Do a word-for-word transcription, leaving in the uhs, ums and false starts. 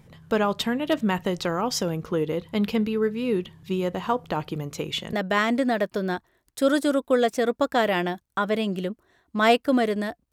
But alternative methods are also included and can be reviewed via the help documentation. Band നടത്തുന്ന ചുറുചുറുക്കുള്ള ചെറുപ്പക്കാരാണ് അവരെങ്കിലും മയക്കുമരുന്ന്